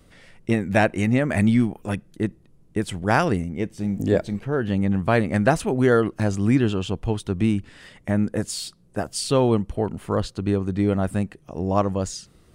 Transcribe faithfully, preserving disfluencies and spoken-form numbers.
in that in him, and you like it. It's rallying, it's in, yeah. it's encouraging and inviting, and that's what we are as leaders are supposed to be, and it's that's so important for us to be able to do. And I think a lot of us